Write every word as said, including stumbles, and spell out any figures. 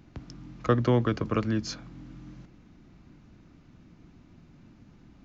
как долго это продлится